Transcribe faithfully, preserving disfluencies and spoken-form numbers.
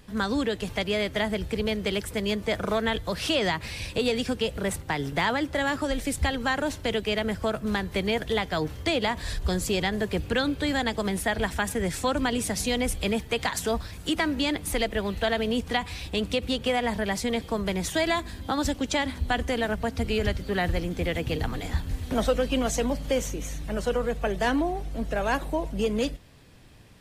Maduro, que estaría detrás del crimen del exteniente Ronald Ojeda. Ella dijo que respaldaba el trabajo del fiscal Barros, pero que era mejor mantener la cautela, considerando que pronto iban a comenzar la fase de formalizaciones en este caso. Y también se le preguntó a la ministra en qué pie quedan las relaciones con Venezuela. Vamos a escuchar parte de la respuesta que dio la titular del Interior aquí en La Moneda. Nosotros aquí no hacemos tesis, a nosotros respaldamos un trabajo bien hecho.